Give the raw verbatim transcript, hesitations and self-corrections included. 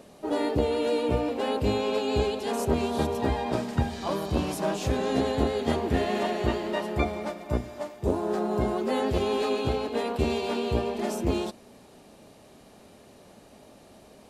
Berliner geht es nicht auf dieser schönen Welt. Ohne Liebe geht es nicht.